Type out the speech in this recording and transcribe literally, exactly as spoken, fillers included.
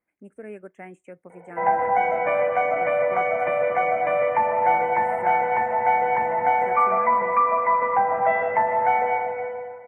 niektóre jego części odpowiedzialne za